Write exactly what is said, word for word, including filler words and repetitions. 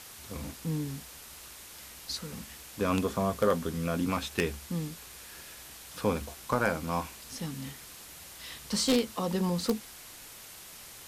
うん、うん、そうよね。でアンドサマークラブになりまして、うん、そうね、こっからやな。そうやね。私あでもそ